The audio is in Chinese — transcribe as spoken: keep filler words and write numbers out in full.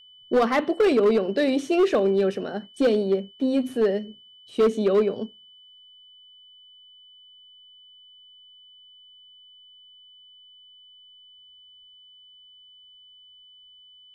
我还不会游泳，对于新手你有什么建议？第一次学习游泳。